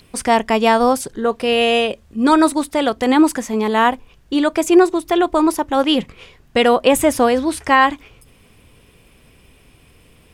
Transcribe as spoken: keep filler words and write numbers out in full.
quedar callados, lo que no nos guste lo tenemos que señalar y lo que sí nos guste lo podemos aplaudir. Pero es eso, es buscar